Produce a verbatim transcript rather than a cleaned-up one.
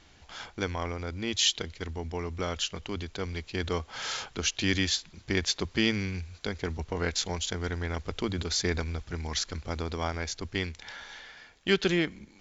le malo nad nič, tam, kjer bo bolj oblačno, tudi tam nekje do, do štiri pet stopinj, tam, kjer bo pa več sončnega vremena, pa tudi do sedem na Primorskem, pa do dvanajst stopinj. Jutri